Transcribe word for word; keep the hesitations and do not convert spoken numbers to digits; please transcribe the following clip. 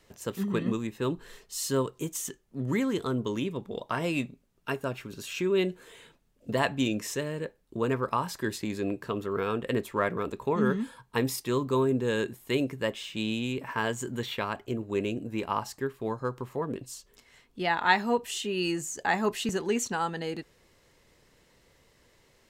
subsequent mm-hmm. movie film. So it's really unbelievable. I I thought she was a shoo-in. That being said, whenever Oscar season comes around, and it's right around the corner, mm-hmm. I'm still going to think that she has the shot in winning the Oscar for her performance. Yeah, I hope she's I hope she's at least nominated.